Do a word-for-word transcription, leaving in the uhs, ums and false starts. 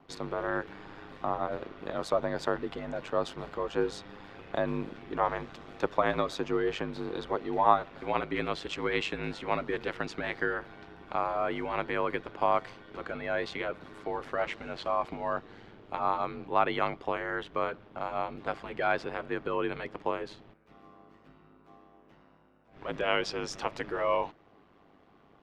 system better. Uh, you know, so I think I started to gain that trust from the coaches. And, you know, I mean, to play in those situations is, is what you want. You want to be in those situations. You want to be a difference maker. Uh, you want to be able to get the puck, look on the ice. You got four freshmen, a sophomore, um, a lot of young players, but um, definitely guys that have the ability to make the plays. My dad always says it's tough to grow.